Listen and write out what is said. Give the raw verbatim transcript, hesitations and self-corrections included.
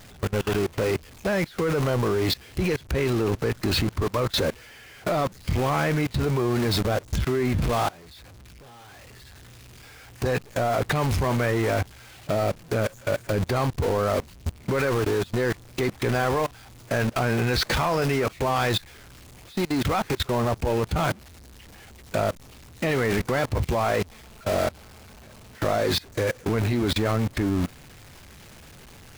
whenever they play. Thanks for the memories. He gets paid a little bit because he promotes that. Uh, Fly Me to the Moon is about three flies, flies that uh, come from a, uh, uh, a, a dump or a, whatever it is near Cape Canaveral, and, and in this colony of flies, see these rockets going up all the time. Uh, anyway, the grandpa fly uh, tries uh, when he was young to